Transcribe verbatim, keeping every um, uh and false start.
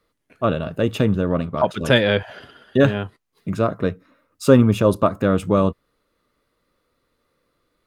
I don't know. They changed their running back. Hot potato. Like, yeah, yeah, exactly. Sony Michel's back there as well.